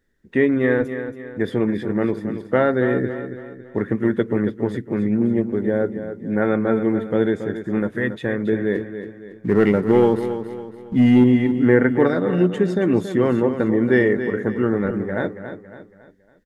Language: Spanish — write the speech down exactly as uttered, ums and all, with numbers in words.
pequeñas, ya solo mis hermanos y mis padres. Por ejemplo, ahorita con mi esposa y con mi niño, pues ya nada más veo a mis padres este, en una fecha en vez de, de ver las dos. Y me recordaba mucho esa emoción, ¿no? También de, por ejemplo, la Navidad.